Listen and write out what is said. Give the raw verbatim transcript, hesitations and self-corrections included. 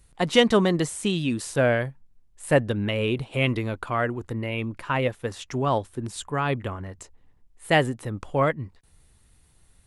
"A gentleman to see you, sir," said the maid, handing a card with the name Caiaphas Dwelf inscribed on it. "Says it's important."